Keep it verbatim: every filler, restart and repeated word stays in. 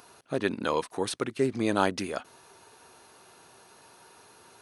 I didn't know, of course, but it gave me an idea.